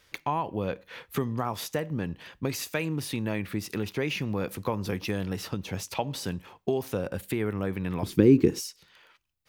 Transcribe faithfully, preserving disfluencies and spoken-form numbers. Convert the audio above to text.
artwork from Ralph Steadman, most famously known for his illustration work for gonzo journalist Hunter S. Thompson, author of Fear and Loathing in Las Vegas.